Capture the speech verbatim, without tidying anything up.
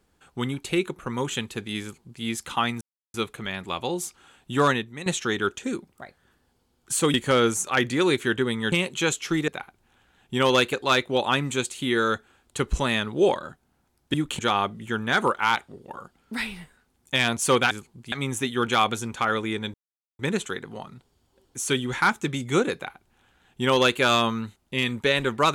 When you take a promotion to these these kinds of command levels, you're an administrator too. Right. So because ideally if you're doing your, you can't just treat it that. You know, like it like, well, I'm just here to plan war. But you can't job, you're never at war. Right. And so that, that means that your job is entirely an administrative one. So you have to be good at that. You know, like um in Band of Brothers,